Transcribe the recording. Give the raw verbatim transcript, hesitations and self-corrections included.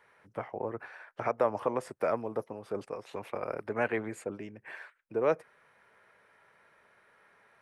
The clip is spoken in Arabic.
ده حوار لحد ما اخلص التأمل ده اكون وصلت اصلا، فدماغي بيسليني دلوقتي.